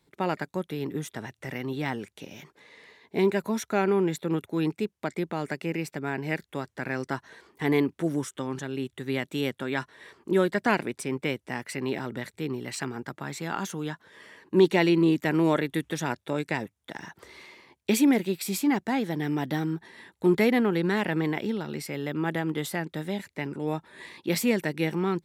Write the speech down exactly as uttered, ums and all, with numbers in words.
palata kotiin ystävättären jälkeen. Enkä koskaan onnistunut kuin tippa tipalta kiristämään herttuattarelta hänen puvustoonsa liittyviä tietoja, joita tarvitsin teettääkseni Albertinille samantapaisia asuja, mikäli niitä nuori tyttö saattoi käyttää. Esimerkiksi sinä päivänä, madame, kun teidän oli määrä mennä illalliselle Madame de Saint-Verten luo ja sieltä Guermantes